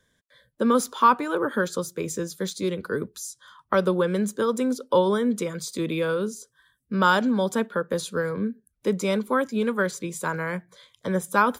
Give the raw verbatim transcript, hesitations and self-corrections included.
The most popular rehearsal spaces for student groups are the Women's Building's Olin Dance Studios, Mudd Multipurpose Room, the Danforth University Center, and the South